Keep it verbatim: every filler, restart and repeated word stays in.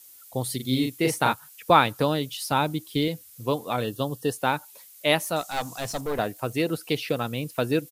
conseguir testar. Tipo, ah, então a gente sabe que, vamos, aliás, vamos testar essa, essa abordagem, fazer os questionamentos, fazer